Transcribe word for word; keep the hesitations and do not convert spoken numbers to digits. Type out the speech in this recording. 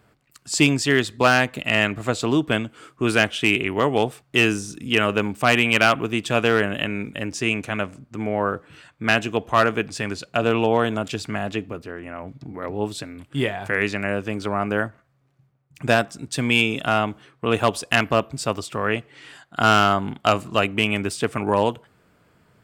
seeing Sirius Black and Professor Lupin, who is actually a werewolf, is, you know, them fighting it out with each other and, and, and seeing kind of the more magical part of it and seeing this other lore and not just magic, but they're, you know, werewolves and yeah. fairies and other things around there. That, to me, um, really helps amp up and sell the story um, of, like, being in this different world.